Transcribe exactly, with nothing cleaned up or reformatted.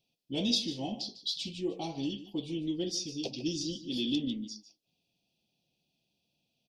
L'année suivante, Studio Harry produit une nouvelle série, Grisi et les Lemmings.